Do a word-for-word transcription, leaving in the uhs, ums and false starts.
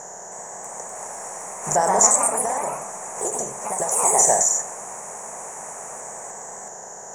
Vamos a cuidado. Miren, las pinzas.